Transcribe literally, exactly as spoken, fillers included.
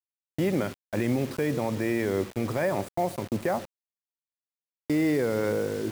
films, à les montrer dans des euh, congrès, en France en tout cas. Et euh,